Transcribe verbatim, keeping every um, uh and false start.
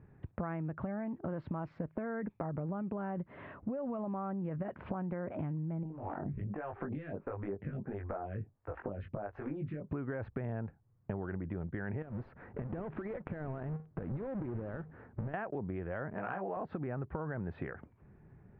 Brian McLaren, Otis Moss the third, Barbara Lundblad, Will Willimon, Yvette Flunder, and many more. Don't forget, they'll be accompanied by the Fleshpots of Egypt Bluegrass Band, and we're going to be doing beer and hymns. And don't forget, Caroline, that you'll be there, Matt will be there, and I will also be on the program this year.